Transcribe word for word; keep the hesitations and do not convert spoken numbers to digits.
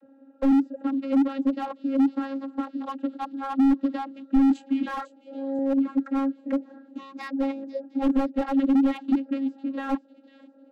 Uns von den Leuten auf jeden Fall sofort Autogramm haben gedacht, ich bin Spieler. Ja, kannst du. Da meldet er sich alle den gleichen Spieler.